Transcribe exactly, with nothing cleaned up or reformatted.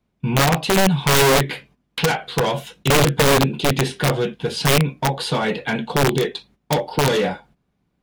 Martin Heinrich Klaproth independently discovered the same oxide and called it ochroia.